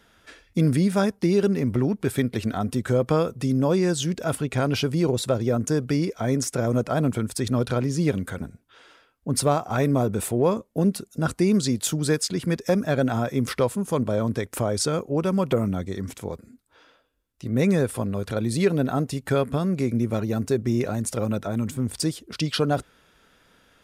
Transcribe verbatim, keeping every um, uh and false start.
inwieweit deren im Blut befindlichen Antikörper die neue südafrikanische Virusvariante B eins dreihunderteinundfünfzig neutralisieren können. Und zwar einmal bevor und nachdem sie zusätzlich mit mRNA-Impfstoffen von BioNTech Pfizer oder Moderna geimpft wurden. Die Menge von neutralisierenden Antikörpern gegen die Variante B eins dreihunderteinundfünfzig stieg schon nach